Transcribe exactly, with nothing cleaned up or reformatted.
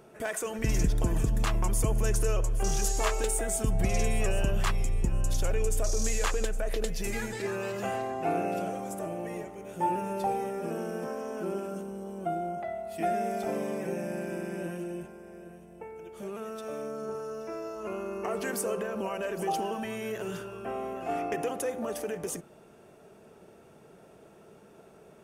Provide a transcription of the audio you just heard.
Packs on me, uh, I'm so flexed up. Just popped this in Subi, yeah. Shawty was topping me up in the back of the Jeep, yeah. Yeah. I drip so damn hard that a bitch want me. Uh, it don't take much for the bitch.